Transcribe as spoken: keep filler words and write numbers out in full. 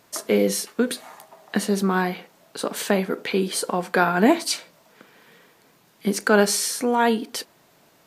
This is, oops, this is my sort of favourite piece of garnet. It's got a slight